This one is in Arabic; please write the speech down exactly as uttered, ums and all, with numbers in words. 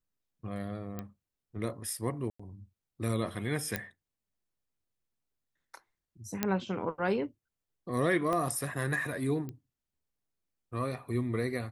آه لا بس برضو، لا لا خلينا الساحل. الساحل عشان قريب. قريب اه، اصل احنا هنحرق يوم رايح ويوم راجع.